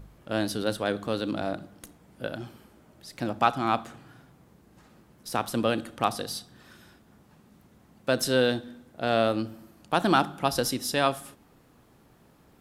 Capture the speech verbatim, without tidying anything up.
And so that's why we call them a, a, it's kind of a bottom-up sub-symbolic process. But uh, um, bottom-up process itself